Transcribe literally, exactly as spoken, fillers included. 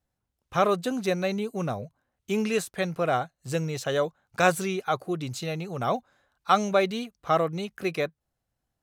भारतजों जेन्नायनि उनाव इंलिश फेनफोरा जोंनि सायाव गाज्रि आखु दिन्थिनायनि उनाव आं बायदि भारतनि क्रिकेट